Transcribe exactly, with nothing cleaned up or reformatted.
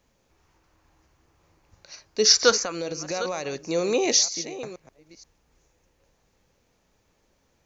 ты что со мной разговаривать не умеешь себе